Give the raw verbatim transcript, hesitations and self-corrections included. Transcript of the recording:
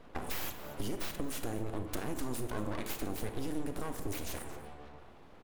Jetzt umsteigen und dreitausend Euro extra für Ihren gebrauchten sichern.